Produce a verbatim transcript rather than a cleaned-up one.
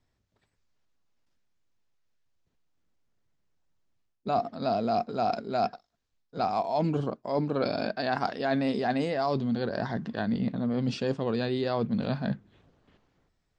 لا لا لا لا لا لا، عمر عمر يعني يعني ايه اقعد من غير اي حاجه؟ يعني انا مش شايفها برضه، يعني ايه اقعد من غير حاجه؟